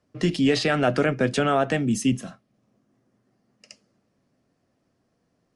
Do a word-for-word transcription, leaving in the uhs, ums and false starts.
Erlojutik ihesean datorren pertsona baten bizitza.